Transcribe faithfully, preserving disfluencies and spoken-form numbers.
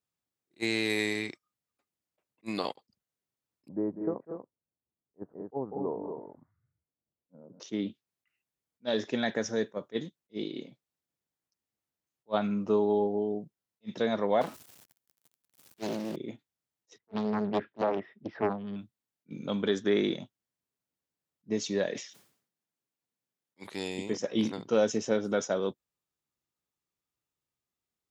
Eh, no. De hecho, es Oslo. Ok. No, es que en La Casa de Papel, eh, cuando entran a robar, eh, se ponen nombres claves y son nombres de, de ciudades. Ok. Y pues y no. todas esas las adoptan.